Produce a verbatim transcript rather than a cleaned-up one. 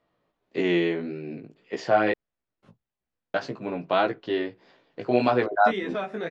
Eh, esa hacen como en un parque, es como más de verano. Sí, eso hacen